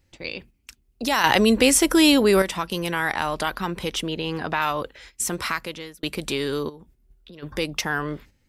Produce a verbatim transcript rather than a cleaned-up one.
tree. Yeah, I mean, basically, we were talking in our Elle dot com pitch meeting about some packages we could do, you know, big term